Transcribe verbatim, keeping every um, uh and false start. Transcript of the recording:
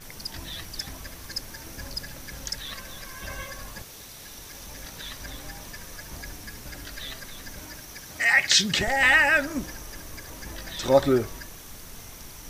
Action Cam! Trottel.